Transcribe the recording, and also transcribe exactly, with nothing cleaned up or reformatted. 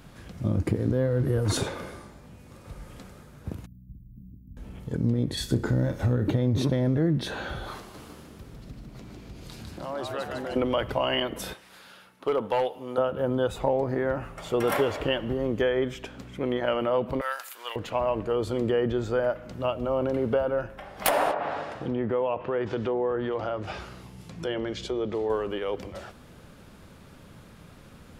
Okay, there it is. It meets the current hurricane standards. I always recommend to my clients, put a bolt and nut in this hole here so that this can't be engaged. So when you have an opener, if a little child goes and engages that, not knowing any better, when you go operate the door, you'll have damage to the door or the opener.